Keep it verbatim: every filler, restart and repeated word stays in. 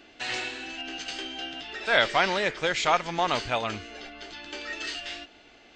There, finally a clear shot of a monopelern.